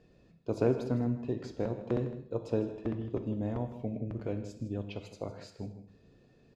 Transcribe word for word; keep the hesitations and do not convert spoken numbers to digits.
Der selbsternannte Experte erzählte wieder die Mär vom unbegrenzten Wirtschaftswachstum.